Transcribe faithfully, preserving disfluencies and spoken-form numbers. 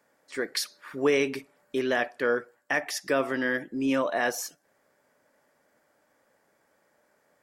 Whig elector, ex-Governor Neil S.